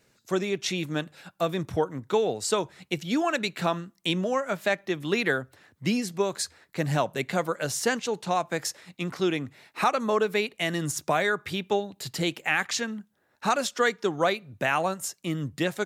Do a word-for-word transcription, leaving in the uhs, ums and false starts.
for the achievement of important goals. So if you want to become a more effective leader, these books can help. They cover essential topics, including how to motivate and inspire people to take action, how to strike the right balance in difficult